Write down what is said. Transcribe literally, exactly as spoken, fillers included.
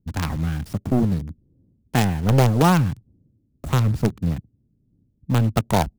กล่าวมาสักครู่หนึ่งแต่เรามองว่าความสุขเนี่ยมันประกอบ